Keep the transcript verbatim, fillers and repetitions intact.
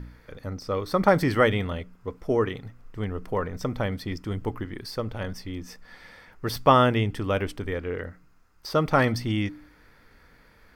And so sometimes he's writing like reporting, doing reporting. Sometimes he's doing book reviews. Sometimes he's responding to letters to the editor. Sometimes he